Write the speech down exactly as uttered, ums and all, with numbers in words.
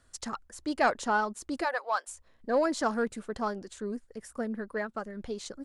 "Speak out, child, speak out at once. No one shall hurt you for telling the truth," exclaimed her grandfather impatiently.